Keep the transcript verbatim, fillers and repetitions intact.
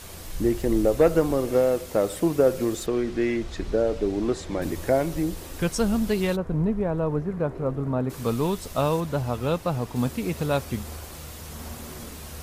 لیکن له بده مرغه تعصب دا جوړ شوی دی چې دا د ولس مالکان دي. که څه هم د ایالت نوي اعلی وزیر ډاکټر عبدالمالک بلوچ او د هغه په حکومتي ائتلاف کې